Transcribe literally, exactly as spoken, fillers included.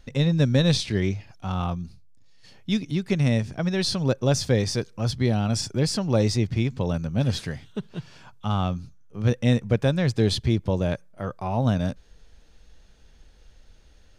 And in the ministry, um, you you can have, I mean, there's some, let's face it, let's be honest, there's some lazy people in the ministry. um, but, and, but then there's, there's people that are all in it.